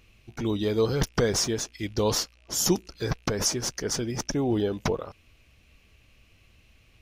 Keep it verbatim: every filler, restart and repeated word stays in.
Incluye dos especies y dos subespecies que se distribuyen por Asia.